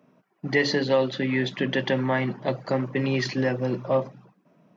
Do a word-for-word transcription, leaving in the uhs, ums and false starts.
This is also used to determine a company's level of